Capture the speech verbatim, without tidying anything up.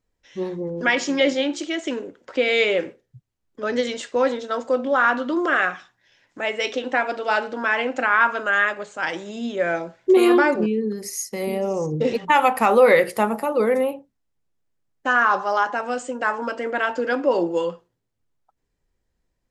Uhum. Mas tinha gente que, assim, porque onde a gente ficou, a gente não ficou do lado do mar. Mas aí quem tava do lado do mar entrava na água, saía. Foi uma Meu bagunça. Deus do céu. E tava calor? É que tava calor, né? Tava, lá tava assim, dava uma temperatura boa.